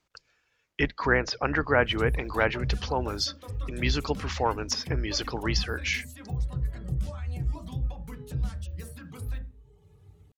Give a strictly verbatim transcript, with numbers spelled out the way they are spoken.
It grants undergraduate and graduate diplomas in musical performance and musical research.